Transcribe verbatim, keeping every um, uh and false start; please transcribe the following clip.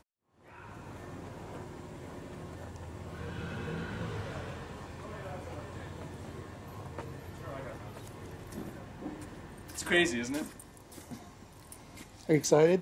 It's crazy, isn't it? Are you excited?